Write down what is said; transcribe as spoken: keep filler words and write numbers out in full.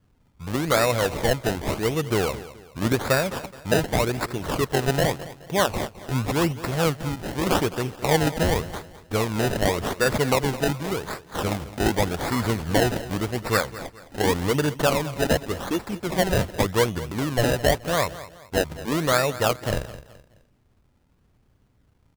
Blue Nile has something to fill the door. Read it fast, most items can ship overnight. Plus, enjoy guaranteed free shipping on returns. Don't miss our special Mother's Day deals. Some food on the season's most beautiful trends. For a limited time, get up to fifty percent off by going to Blue Nile dot com. That's Blue Nile dot com.